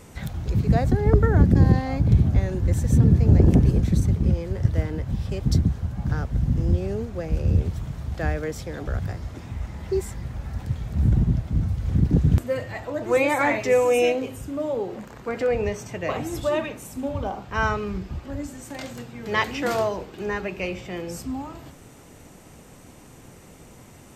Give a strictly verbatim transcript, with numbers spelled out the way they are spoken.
If you guys are in Boracay and this is something that you'd be interested in, then hit up New Wave Divers here in Boracay. Peace. The, uh, we are doing it's small. We're doing this today. But I swear it's smaller. Um, what is the size of your natural ring? Navigation. Small.